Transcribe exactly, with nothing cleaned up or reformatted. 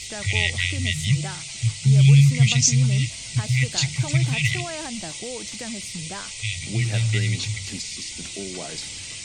있다고 확인했습니다. 이에 모리슨 연방총리는 바시드가 형을 다 채워야 한다고 주장했습니다. We have been consistent always.